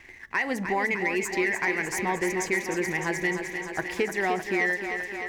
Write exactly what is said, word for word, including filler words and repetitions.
I was born and raised here. I run a small business here, so does my husband. Our kids are all here.